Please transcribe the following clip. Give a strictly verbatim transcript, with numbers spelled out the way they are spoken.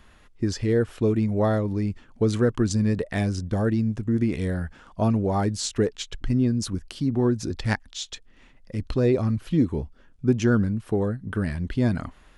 His hair, floating wildly, was represented as darting through the air on wide-stretched pinions with keyboards attached, a play on Flügel, the German for grand piano.